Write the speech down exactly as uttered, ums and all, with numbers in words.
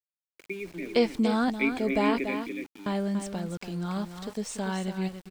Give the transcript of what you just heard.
If not, go back to silence by looking off to the side of your